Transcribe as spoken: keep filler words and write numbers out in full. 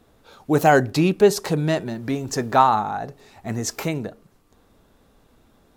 with our deepest commitment being to God and His kingdom.